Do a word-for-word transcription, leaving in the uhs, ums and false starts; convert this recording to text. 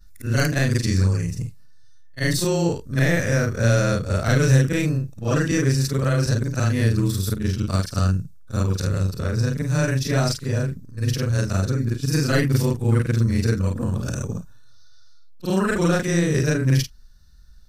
Run time की चीज़ें हो रही थी. एंड सो मैं I was helping volunteer basis के ऊपर. आई वाज हेल्पिंग तानिया इदरूस, उस वक्त डिजिटल पाकिस्तान का वो चल रहा था. तो I was helping her and she asked यार मिनिस्टर ऑफ हेल्थ आ जाओ. This is right before Covid का जो मेजर लॉकडाउन वगैरह हुआ. तो उन्होंने बोला कि इधर